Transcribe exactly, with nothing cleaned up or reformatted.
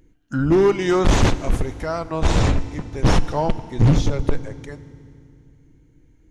Iulius Africanus gibt es kaum gesicherte Erkenntnisse